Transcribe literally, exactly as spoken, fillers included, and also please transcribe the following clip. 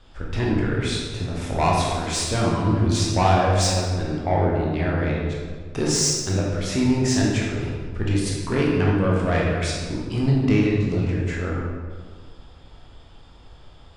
pretenders to the Philosopher's Stone, whose lives have been already narrated. This and the preceding century produced a great number of writers who inundated literature